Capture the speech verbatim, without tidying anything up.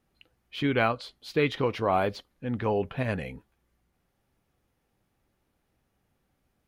shootouts, stagecoach rides, and gold panning.